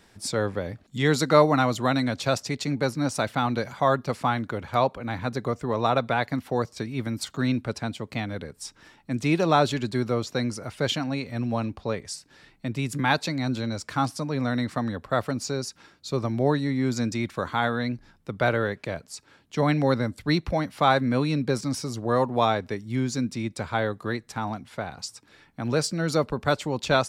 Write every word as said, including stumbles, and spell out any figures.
survey. Years ago, when I was running a chess teaching business, I found it hard to find good help, and I had to go through a lot of back and forth to even screen potential candidates. Indeed allows you to do those things efficiently in one place. Indeed's matching engine is constantly learning from your preferences, so the more you use Indeed for hiring, the better it gets. Join more than three point five million businesses worldwide that use Indeed to hire great talent fast. And listeners of Perpetual Chess,